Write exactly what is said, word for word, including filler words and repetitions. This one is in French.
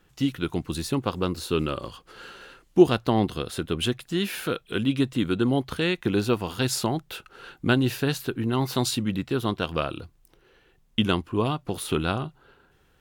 de composition par bande sonore. Pour atteindre cet objectif, Ligeti veut démontrer que les œuvres récentes manifestent une insensibilité aux intervalles. Il emploie pour cela